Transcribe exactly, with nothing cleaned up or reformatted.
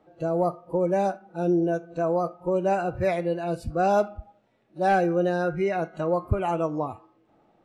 توكل أن التوكل فعل الأسباب لا ينافي التوكل على الله.